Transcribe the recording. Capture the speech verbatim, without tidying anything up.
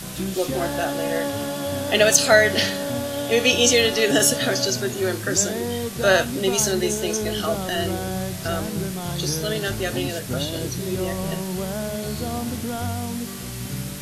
bookmark that later. I know it's hard. It would be easier to do this if I was just with you in person, but maybe some of these things can help, and um, just let me know if you have any other questions. Maybe I can.